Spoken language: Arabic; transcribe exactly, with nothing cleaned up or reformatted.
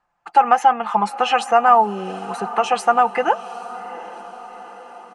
اكتر مثلا من خمستاشر سنة و16 سنة وكده.